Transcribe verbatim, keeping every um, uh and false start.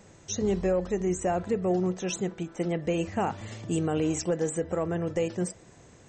Beograda i Zagreba unutrašnja pitanja B i H imali izgleda za promenu Dejtonskog